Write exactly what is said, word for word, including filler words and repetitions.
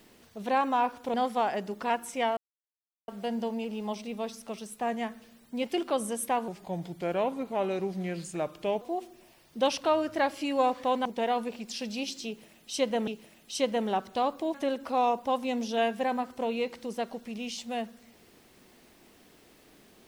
W ramach Nowa Edukacja będą mieli możliwość skorzystania nie tylko z zestawów komputerowych, ale również z laptopów. Do szkoły trafiło ponad komputerowych i trzydzieści siedem laptopów. Tylko powiem, że w ramach projektu zakupiliśmy